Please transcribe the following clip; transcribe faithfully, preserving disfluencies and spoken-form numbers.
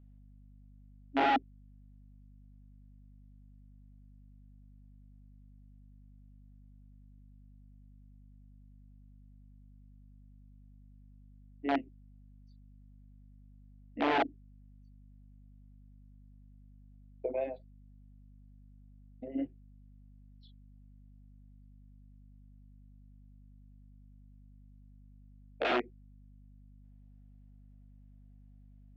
تمام. مم. أيوه.